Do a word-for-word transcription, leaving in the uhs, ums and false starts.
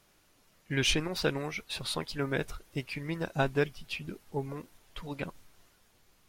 Le chaînon s'allonge sur cent kilomètres et culmine à d'altitude au mont Tourguen.